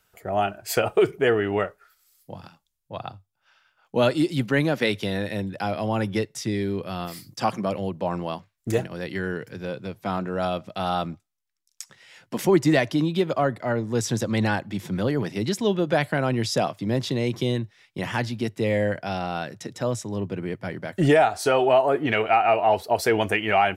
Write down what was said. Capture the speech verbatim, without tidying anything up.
Carolina. So there we were. Wow. Wow. Well, you, you bring up Aiken, and I, I want to get to um, talking about Old Barnwell, yeah. you know, that you're the, the founder of. Um, before we do that, can you give our, our listeners that may not be familiar with you just a little bit of background on yourself? You mentioned Aiken. You know, how'd you get there? Uh, t- tell us a little bit about your background. Yeah. So, well, you know, I, I'll I'll say one thing. You know, I